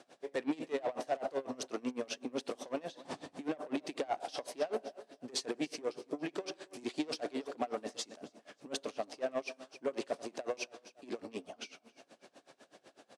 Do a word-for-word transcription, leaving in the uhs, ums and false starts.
que permite avanzar a todos nuestros niños y nuestros jóvenes, y una política social de servicios públicos dirigidos a aquellos que más lo necesitan, nuestros ancianos, los discapacitados y los niños.